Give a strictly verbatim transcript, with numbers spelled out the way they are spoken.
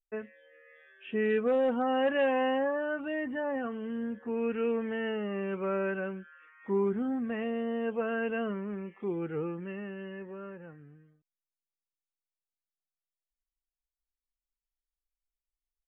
शिव हर विजयं कुरु मे वरं कुरु मे वरं कुरु मे वरं।